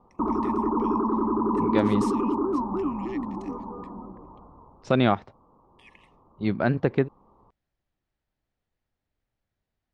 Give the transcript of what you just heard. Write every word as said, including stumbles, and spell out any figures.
جميل. ثانية واحدة، يبقى انت كده